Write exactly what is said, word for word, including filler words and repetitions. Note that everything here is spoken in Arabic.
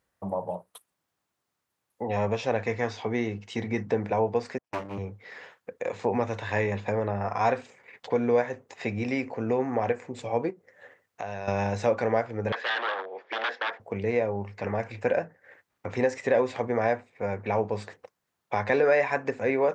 مع بعض. يا باشا أنا كده، كده صحابي كتير جدًا بيلعبوا باسكت يعني فوق ما تتخيّل فاهم، أنا عارف كل واحد في جيلي كلّهم عارفهم صحابي آآ، سواء كانوا معايا في المدرسة يعني أو في ناس معايا في الكلية أو كانوا معايا في الفرقة، ففي ناس كتيرة أوي صحابي معايا ف بيلعبوا باسكت، فهاكلّم أي حد في أي وقت